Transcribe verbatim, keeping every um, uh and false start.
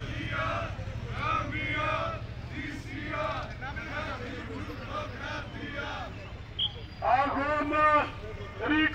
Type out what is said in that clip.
Agama